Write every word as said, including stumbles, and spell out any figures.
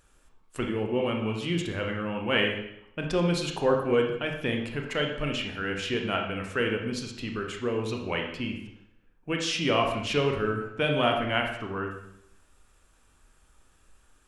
For the old woman was used to having her own way, until Missus Cork would, I think, have tried punishing her if she had not been afraid of Missus T-Birk's rows of white teeth, which she often showed her, then laughing afterward.